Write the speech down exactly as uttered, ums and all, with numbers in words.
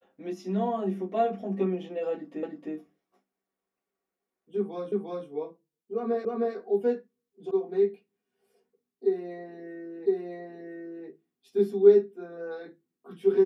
Mais sinon, il faut pas le prendre comme une généralité. Je vois, je vois, je vois. Ouais, mais, ouais, mais en fait, genre, mec, et, et je te souhaite euh, que tu